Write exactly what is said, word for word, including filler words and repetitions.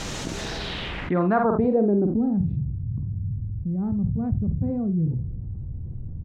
You'll never beat him in the flesh. The arm of flesh will fail you.